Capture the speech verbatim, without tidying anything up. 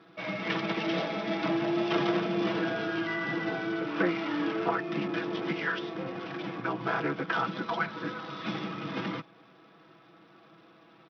The faith our deepest fears, no matter the consequences.